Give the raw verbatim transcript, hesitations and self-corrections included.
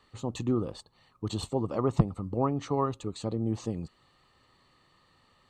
personal to-do list, which is full of everything from boring chores to exciting new things.